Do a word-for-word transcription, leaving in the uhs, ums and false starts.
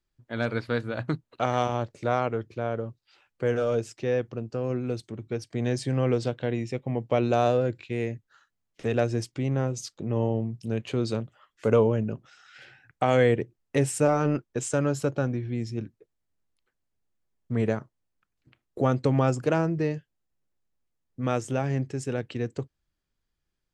en la respuesta. Ah, claro, claro. Pero es que de pronto los puercoespines, si uno los acaricia como para el lado de que de las espinas, no, no chuzan. Pero bueno, a ver, esta, esta no está tan difícil. Mira, cuanto más grande, más la gente se la quiere tocar.